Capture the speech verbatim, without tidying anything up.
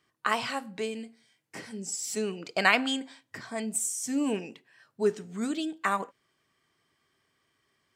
I have been consumed, and I mean consumed with rooting out